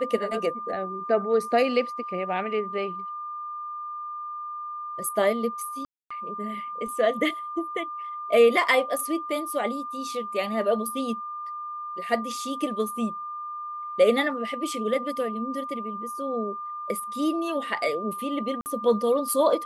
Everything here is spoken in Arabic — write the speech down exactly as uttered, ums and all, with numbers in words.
كده لذيذ جدا. قوي. طب وستايل لبسك هيبقى عامل ازاي؟ ستايل لبسي ايه ده؟ إيه السؤال ده؟ إيه لا، هيبقى سويت بانس وعليه تي شيرت، يعني هيبقى بسيط لحد الشيك البسيط، لان انا ما بحبش الولاد بتوع اليومين دول اللي بيلبسوا سكيني وح... وفي اللي بيلبس بنطلون ساقط